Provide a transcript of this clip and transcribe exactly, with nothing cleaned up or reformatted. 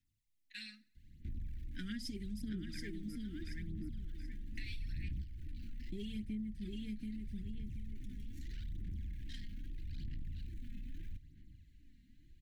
اه شيء مصور هي كانت هي كانت هي كانت